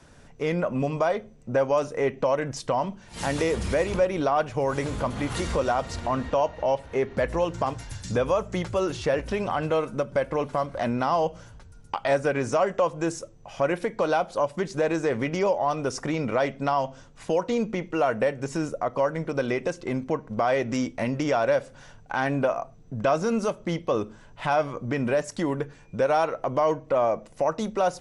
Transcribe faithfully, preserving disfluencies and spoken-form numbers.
In Mumbai, there was a torrid storm and a very, very large hoarding completely collapsed on top of a petrol pump. There were people sheltering under the petrol pump, and now, as a result of this horrific collapse, of which there is a video on the screen right now, fourteen people are dead. This is according to the latest input by the N D R F. And uh, dozens of people have been rescued. There are about uh, forty plus